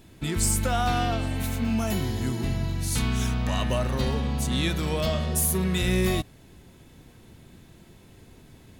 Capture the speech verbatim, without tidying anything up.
Не встав, молюсь, побороть едва сумею.